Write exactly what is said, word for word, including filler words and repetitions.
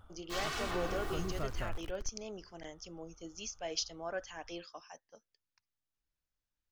مدیریت را وادار به ایجاد تغییراتی نمی‌کنند که محیط زیست و اجتماع را تغییر خواهد داد.